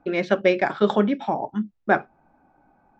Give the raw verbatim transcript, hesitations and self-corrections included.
อยู่ในสเปกอะคือคนที่ผอมแบบ